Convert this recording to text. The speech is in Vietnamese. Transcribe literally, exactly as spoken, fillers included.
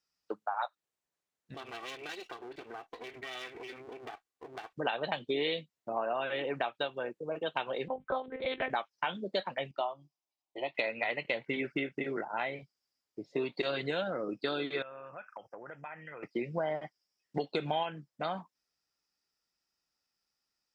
trùng lặp. Mà mà em nói cái câu đuổi trùng lặp em ra em em em đập em đập với lại mấy thằng kia. Trời ơi em đập xong rồi cái mấy cái thằng em không con em đã đập thắng với cái thằng em con thì nó càng ngày nó càng phiêu phiêu phiêu lại. Thì xưa chơi nhớ rồi chơi uh, hết khổng tủ đá banh rồi chuyển qua Pokemon đó.